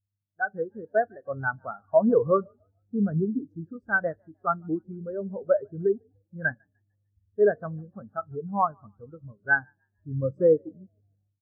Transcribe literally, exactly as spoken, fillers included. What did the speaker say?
Đã thế thầy Pep lại còn làm quả khó hiểu hơn khi mà những vị trí sút xa đẹp thì toàn bố trí mấy ông hậu vệ chiếm lĩnh như này. Thế là trong những khoảnh khắc hiếm hoi khoảng trống được mở ra thì em xê cũng